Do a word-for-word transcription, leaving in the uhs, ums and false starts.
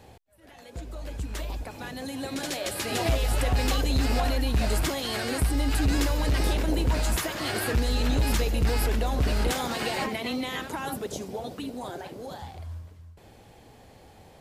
But you won't be one, like what?